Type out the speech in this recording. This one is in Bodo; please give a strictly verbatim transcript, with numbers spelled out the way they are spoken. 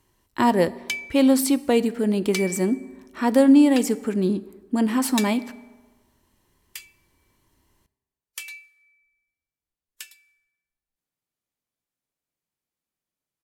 आरो फेल'शिप बायदिफोरनि गेजेरजों हादोरनि रायजोफोरनि मोनहास'नाय